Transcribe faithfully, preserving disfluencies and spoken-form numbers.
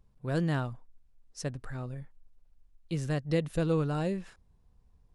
"Well now," said the Prowler, "is that dead fellow alive?"